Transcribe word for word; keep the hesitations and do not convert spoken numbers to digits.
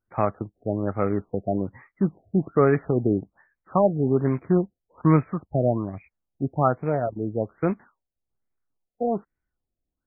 takipçilerine yapabilirsek hani hiç, hiç böyle şey değil. Sadece diyelim ki sınırsız param var. Bir tatil ayarlayacaksın. O